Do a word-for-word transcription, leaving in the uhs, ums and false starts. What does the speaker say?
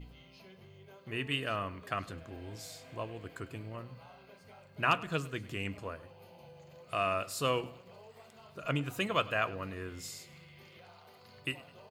Maybe um, Compton Pools level, the cooking one. Not because of the gameplay. Uh, so, I mean, the thing about that one is, it